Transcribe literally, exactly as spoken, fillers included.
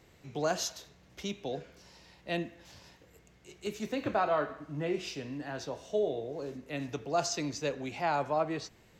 blessed people. And if you think about our nation as a whole and, and the blessings that we have, obviously